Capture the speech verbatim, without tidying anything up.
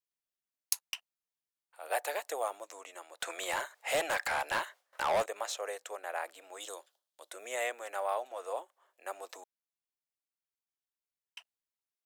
Gatagatĩ wa mũthuri na mũtumia hena kana na othe macoretwo na rangi mũirũ. Mũtumia e mwena wa ũmotho na mũthuri